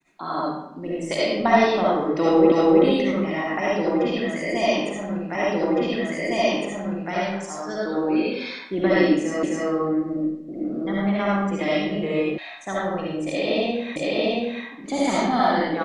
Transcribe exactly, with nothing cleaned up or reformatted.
Ờ, mình sẽ bay vào buổi tối tối đi, thường là bay tối thì nó sẽ rẻ, xong rồi mình bay tối thì nó sẽ rẻ, xong rồi mình bay khoảng sáu giờ tối thì bảy giờ giờ năm mươi lăm gì đấy mình đến, xong rồi mình sẽ sẽ chắc chắn là